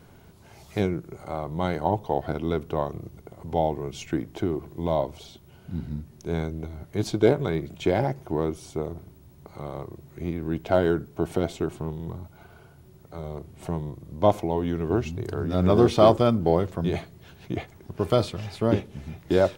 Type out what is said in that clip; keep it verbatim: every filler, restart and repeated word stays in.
And uh, my uncle had lived on Baldwin Street too, Loves. Mm-hmm. And uh, incidentally, Jack was, uh, uh, he retired professor from uh, uh, from Buffalo University. Mm-hmm. or Another University. South End boy from yeah, yeah. a professor, that's right. Mm-hmm. Yeah.